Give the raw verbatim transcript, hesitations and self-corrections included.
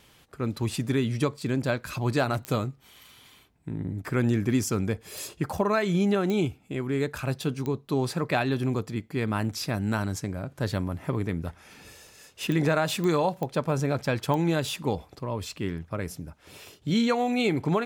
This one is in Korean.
그런 도시들의 유적지는 잘 가보지 않았던 음, 그런 일들이 있었는데 이 코로나 이 년이 우리에게 가르쳐주고 또 새롭게 알려주는 것들이 꽤 많지 않나 하는 생각 다시 한번 해보게 됩니다. 힐링 잘 하시고요. 복잡한 생각 잘 정리하시고 돌아오시길 바라겠습니다. 이영옥님 굿모닝.